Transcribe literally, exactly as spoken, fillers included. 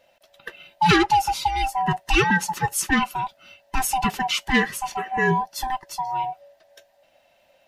Ja, diese Chinesen waren dermaßen verzweifelt, dass sie davon sprach, sich nach Mao zurückzuziehen.